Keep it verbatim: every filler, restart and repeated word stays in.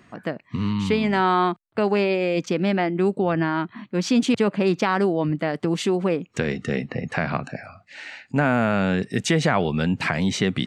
好的，嗯，所以呢，各位姐妹们，如果呢有兴趣，就可以加入我们的读书会。对对对，太好太好。那接下来我们谈一些比